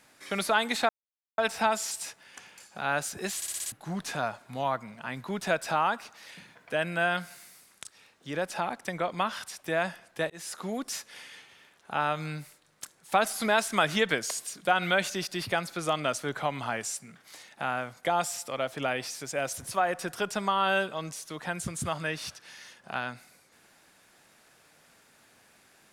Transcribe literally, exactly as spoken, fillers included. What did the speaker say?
Schön, dass du eingeschaltet hast. Es ist ein guter Morgen, ein guter Tag, denn äh, jeder Tag, den Gott macht, der, der ist gut. Ähm, falls du zum ersten Mal hier bist, dann möchte ich dich ganz besonders willkommen heißen. Äh, Gast oder vielleicht das erste, zweite, dritte Mal und du kennst uns noch nicht. Äh,